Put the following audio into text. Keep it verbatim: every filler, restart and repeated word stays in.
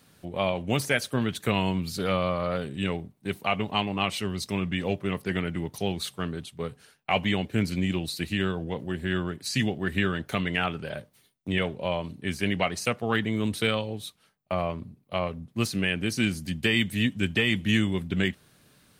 uh, once that scrimmage comes, uh, you know, if I don't, I'm not sure if it's going to be open or if they're going to do a closed scrimmage, but I'll be on pins and needles to hear what we're hearing, see what we're hearing coming out of that. You know, um, is anybody separating themselves? Um, uh, listen, man, this is the debut, the debut of Demetrius